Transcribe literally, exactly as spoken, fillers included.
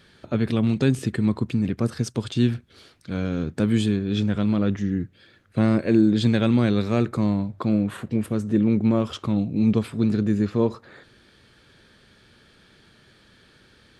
Avec la montagne, c'est que ma copine, elle est pas très sportive. Euh, t'as vu, j'ai- généralement, elle a du... Enfin, elle, généralement, elle râle quand, quand il faut qu'on fasse des longues marches, quand on doit fournir des efforts.